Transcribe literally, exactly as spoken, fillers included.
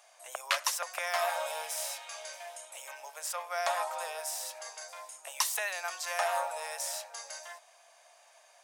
And you acting so careless, and you moving so reckless, and you saying I'm jealous.